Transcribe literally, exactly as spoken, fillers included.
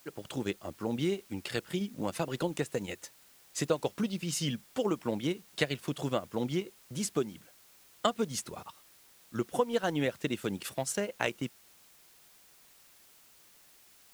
pour trouver un plombier, une crêperie ou un fabricant de castagnettes. C'est encore plus difficile pour le plombier car il faut trouver un plombier disponible. Un peu d'histoire. Le premier annuaire téléphonique français a été